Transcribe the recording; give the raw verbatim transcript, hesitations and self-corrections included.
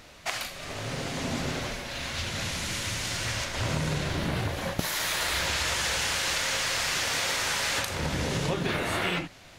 Look at the steam.